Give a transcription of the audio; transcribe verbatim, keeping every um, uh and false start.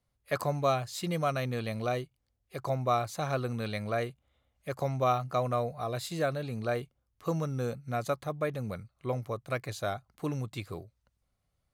एखमबा सिनेमा नायनो लेंलाय, एखमबा साहा लोंनो लेंलाय, एखमबा गावनाव आलासि जानो लिंलाय फोमोननो नाजाथाबबायदोंमोन लंफत राकेशआ फुलमुतिखौ।